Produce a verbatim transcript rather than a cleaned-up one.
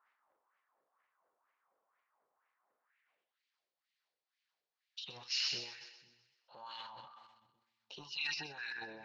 天蝎，哇哦，天蝎是